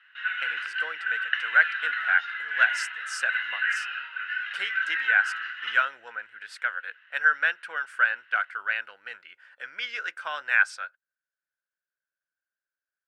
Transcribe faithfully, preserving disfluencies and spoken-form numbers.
and it is going to make a direct impact in less than seven months. Kate Dibiasky, the young woman who discovered it, and her mentor and friend, Doctor Randall Mindy, immediately call NASA